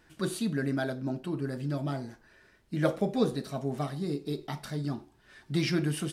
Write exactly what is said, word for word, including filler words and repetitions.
possible les malades mentaux de la vie normale. Il leur propose des travaux variés et attrayants, des jeux de société,